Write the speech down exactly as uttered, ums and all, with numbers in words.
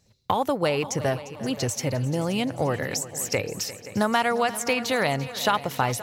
all the way to the we just hit a million orders stage. No matter what stage you're in, Shopify's